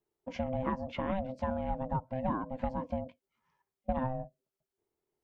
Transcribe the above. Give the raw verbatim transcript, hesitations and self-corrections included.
It surely hasn't changed, it's only ever got bigger, because I think, you know,